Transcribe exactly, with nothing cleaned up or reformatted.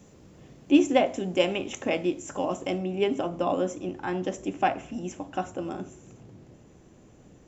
this led to damaged credit scores and millions of dollars in unjustified fees for customers